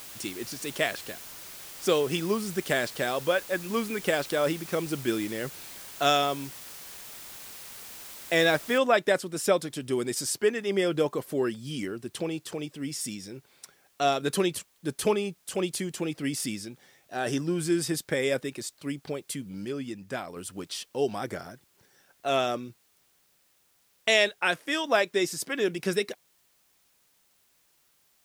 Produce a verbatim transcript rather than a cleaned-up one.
team. It's just a cash cow. So he loses the cash cow, but at losing the cash cow, he becomes a billionaire. Um, and I feel like that's what the Celtics are doing. They suspended Ime Udoka for a year, the twenty twenty-three season, uh, the twenty the twenty twenty-two twenty-three season. Uh, he loses his pay. I think it's three point two million dollars, which, oh my God. Um, and I feel like they suspended him because they